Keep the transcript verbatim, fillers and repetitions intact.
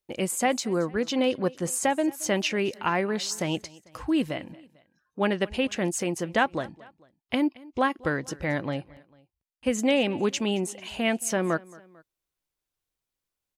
is said to originate with the seventh century Irish saint Cuivan, one of the patron saints of Dublin, and blackbirds, apparently. His name, which means handsome or